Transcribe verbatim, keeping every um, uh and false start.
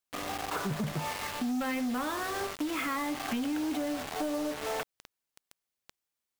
My mommy has beautiful